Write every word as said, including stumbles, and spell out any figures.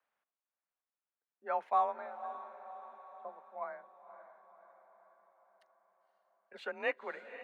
Y'all follow me? It's quiet. It's iniquity.